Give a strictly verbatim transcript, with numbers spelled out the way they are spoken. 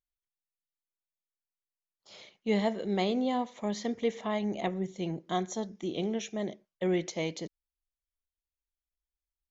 “You have a mania for simplifying everything,” answered the Englishman, irritated.